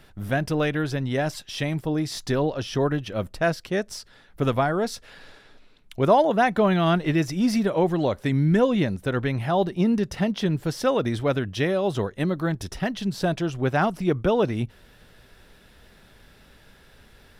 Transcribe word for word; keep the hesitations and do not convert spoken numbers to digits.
ventilators, and yes, shamefully, still a shortage of test kits for the virus. With all of that going on, it is easy to overlook the millions that are being held in detention facilities, whether jails or immigrant detention centers, without the ability